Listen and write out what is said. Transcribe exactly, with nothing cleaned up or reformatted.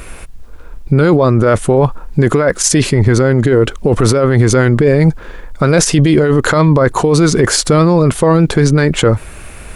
No one, therefore, neglects seeking his own good or preserving his own being, unless he be overcome by causes external and foreign to his nature.